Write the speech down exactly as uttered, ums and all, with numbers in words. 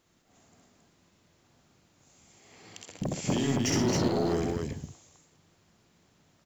фильм чужой